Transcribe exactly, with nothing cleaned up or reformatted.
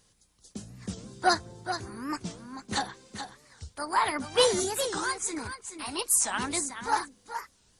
The letter B is a consonant, and it sounded B.